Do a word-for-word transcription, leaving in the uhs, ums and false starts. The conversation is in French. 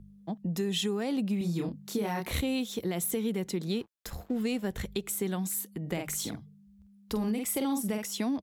de Joël Guyon, qui a créé la série d'ateliers « Trouvez votre excellence d'action ». Ton excellence d'action